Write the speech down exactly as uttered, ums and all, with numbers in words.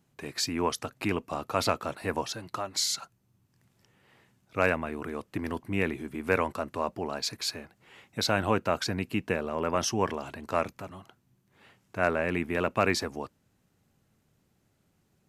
tavoitteeksi juosta kilpaa kasakan hevosen kanssa. Rajamajuri otti minut mielihyvin veronkantoapulaisekseen ja sain hoitaakseni Kiteellä olevan Suorlahden kartanon. Täällä eli vielä parisen vuotta.